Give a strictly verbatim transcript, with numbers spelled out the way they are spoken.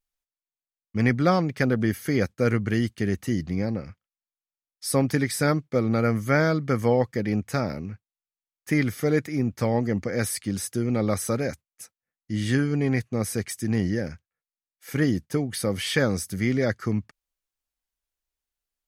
Men ibland kan det bli feta rubriker i tidningarna. Som till exempel när en väl bevakad intern, tillfälligt intagen på Eskilstuna lasarett i juni nittonhundrasextionio, fritogs av tjänstvilliga kump